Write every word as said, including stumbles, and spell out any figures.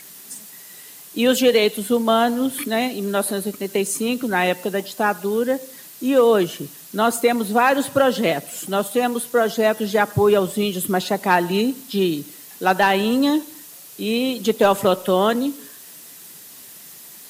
E os direitos humanos, né, em mil novecentos e oitenta e cinco, na época da ditadura, e hoje nós temos vários projetos. Nós temos projetos de apoio aos índios Machacali, de Ladainha e de Teoflotone.